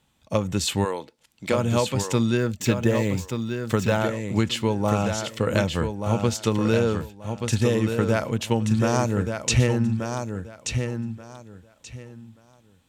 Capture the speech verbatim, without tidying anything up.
of this world. God, help us to live today for that which will last forever. Help us to live today for that which will matter ten, ten, ten.